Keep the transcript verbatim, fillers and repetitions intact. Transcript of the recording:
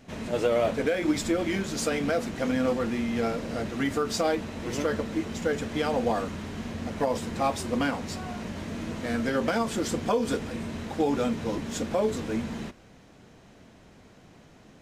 Is that right? Today we still use the same method coming in over the, uh, at the refurb site. We mm-hmm. stretch, a, stretch a piano wire across the tops of the mounts. And their mounts are supposedly, quote unquote, supposedly